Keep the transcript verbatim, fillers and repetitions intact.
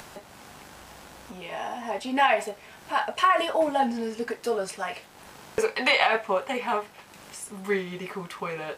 Yeah, how do you know? So, apparently all Londoners look at dollars like... At the airport they have really cool toilets.